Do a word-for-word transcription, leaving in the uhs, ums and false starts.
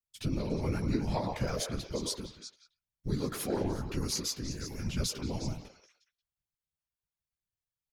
to know when a new Hawkcast is posted. We look forward to assisting you in just a moment.